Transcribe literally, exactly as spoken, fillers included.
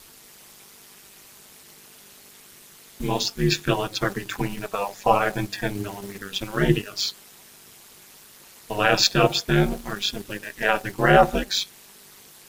Most of these fillets are between about five and ten millimeters in radius. The last steps then are simply to add the graphics